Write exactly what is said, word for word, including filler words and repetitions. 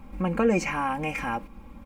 มันก็เลยช้าไงครับ